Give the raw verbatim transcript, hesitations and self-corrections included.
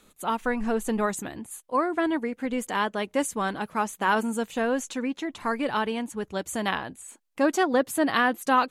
offering host endorsements, or run a reproduced ad like this one across thousands of shows to reach your target audience with Libsyn Ads. Go to libsyn ads dot